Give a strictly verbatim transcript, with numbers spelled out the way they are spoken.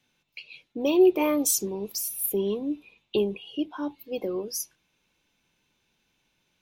Many dance moves seen in hip hop videos